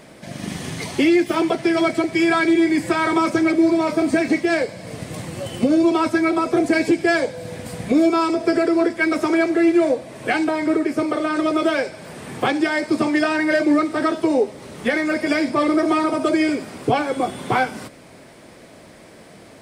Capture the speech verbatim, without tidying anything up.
ഈ സാമ്പത്തിക വർഷം തീരാൻ ഇനി നിസ്സാര മാസങ്ങൾ മൂന്ന് മാസം ശേഷിക്കെ മൂന്ന് മാസങ്ങൾ മാത്രം ശേഷിക്കെ മൂന്നാമത്തെ ഗഡു കൊടുക്കേണ്ട സമയം കഴിഞ്ഞു. രണ്ടാം ഗഡു ഡിസംബറിലാണ് വന്നത്. പഞ്ചായത്ത് സംവിധാനങ്ങളെ മുഴുവൻ തകർത്തു. ജനങ്ങൾക്ക് ലൈഫ് ഭവന നിർമ്മാണ പദ്ധതിയിൽ